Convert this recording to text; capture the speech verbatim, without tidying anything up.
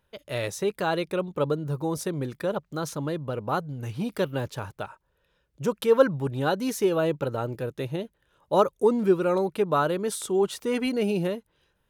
ऐसे कार्यक्रम प्रबंधकों से मिलकर अपना समय बर्बाद नहीं करना चाहता जो केवल बुनियादी सेवाएँ प्रदान करते हैं और उन विवरणों के बारे में सोचते भी नहीं हैं